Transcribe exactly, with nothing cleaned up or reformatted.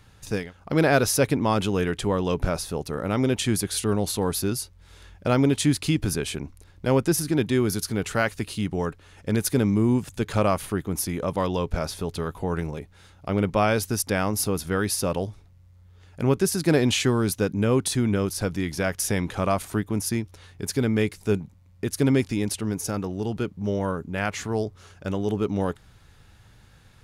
thing. I'm going to add a second modulator to our low-pass filter, and I'm going to choose external sources, and I'm going to choose key position. Now what this is going to do is it's going to track the keyboard, and it's going to move the cutoff frequency of our low-pass filter accordingly. I'm going to bias this down so it's very subtle. And what this is going to ensure is that no two notes have the exact same cutoff frequency. It's going to make the it's going to make the instrument sound a little bit more natural and a little bit more